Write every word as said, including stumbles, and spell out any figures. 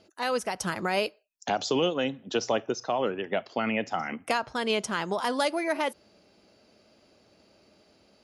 I always got time, right? Absolutely. Just like this caller, they've got plenty of time. Got plenty of time. Well, I like where your head's